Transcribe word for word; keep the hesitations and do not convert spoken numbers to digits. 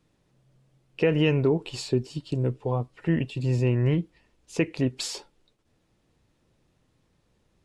Caliendo qui se dit qu'il ne pourra plus utiliser Ni s'éclipse.